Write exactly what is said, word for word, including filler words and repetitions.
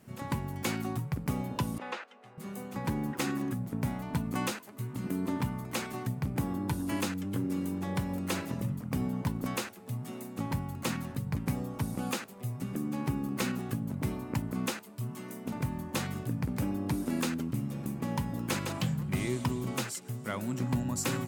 Pra onde rumo seu